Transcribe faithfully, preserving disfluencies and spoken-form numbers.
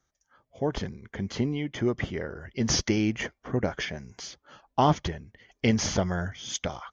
Horton continued to appear in stage productions, often in summer stock.